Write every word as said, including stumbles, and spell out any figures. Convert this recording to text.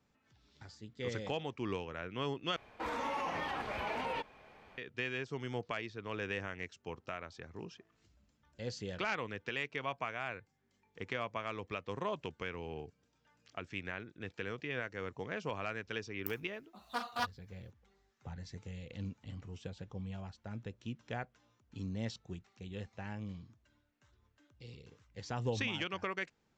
Así que... Entonces, ¿cómo tú logras? No, no, de esos mismos países no le dejan exportar hacia Rusia. Es cierto. Claro, Nestlé es que va a pagar, es que va a pagar los platos rotos, pero al final Nestlé no tiene nada que ver con eso. Ojalá Nestlé seguir vendiendo. Parece que, parece que en, en Rusia se comía bastante Kit Kat y Nesquik, que ellos están... Eh, esas dos sí, marcas. Yo no creo que